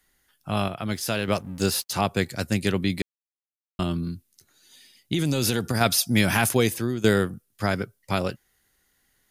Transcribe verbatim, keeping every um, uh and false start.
Uh, I'm excited about this topic. I think it'll be good. Um, even those that are perhaps, you know, halfway through their private pilot